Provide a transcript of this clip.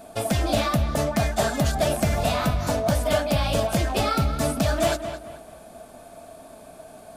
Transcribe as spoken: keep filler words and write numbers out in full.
Земля, потому что земля поздравляет тебя с днем рождения.